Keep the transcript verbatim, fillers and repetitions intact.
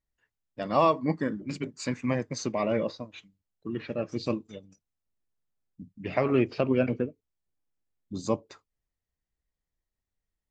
يعني اه ممكن بنسبة تسعين في المية يتنصب عليا اصلا، عشان كل شارع فيصل يعني بيحاولوا يكسبوا يعني كده. بالظبط.